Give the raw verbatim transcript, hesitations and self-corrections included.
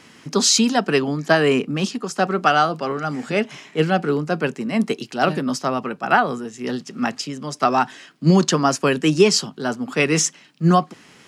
Entonces sí, la pregunta de ¿México está preparado para una mujer? Era una pregunta pertinente y claro que no estaba preparado, es decir, el machismo estaba mucho más fuerte y eso, las mujeres no